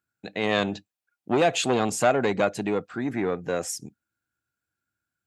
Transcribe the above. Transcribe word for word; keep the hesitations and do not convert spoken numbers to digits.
And we actually on Saturday got to do a preview of this